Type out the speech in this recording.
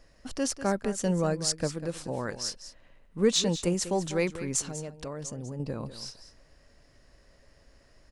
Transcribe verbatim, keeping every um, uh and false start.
Softest carpets and rugs covered the floors. Rich and tasteful draperies hung at doors and windows.